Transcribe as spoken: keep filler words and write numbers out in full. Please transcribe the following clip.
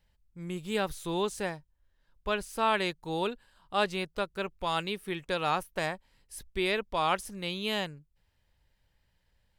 मिगी अफसोस ऐ, पर साढ़े कोल अजें तक्कर पानी फिल्टर आस्तै स्पेयर पार्ट्स नेईं हैन।